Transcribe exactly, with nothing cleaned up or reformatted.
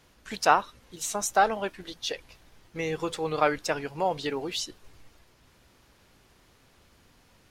Plus tard, il s'installe en République tchèque, mais retournera ultérieurement en Biélorussie.